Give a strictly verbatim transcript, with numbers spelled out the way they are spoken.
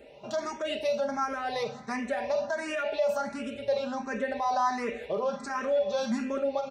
लोक इथे जन्माला आले, त्यांच्या नंतरही आपल्यासारखी कितीतरी लोक जन्माला आले. रोजच्या रोज जय भीम म्हणून